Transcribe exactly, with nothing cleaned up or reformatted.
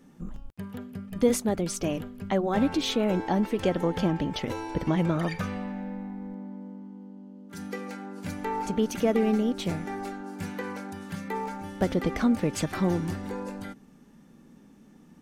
This Mother's Day, I wanted to share an unforgettable camping trip with my mom. To be together in nature, but with the comforts of home.